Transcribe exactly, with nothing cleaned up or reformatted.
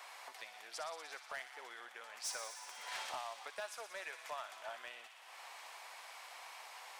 something. It was always a prank that we were doing. So, um, but that's what made it fun. I mean,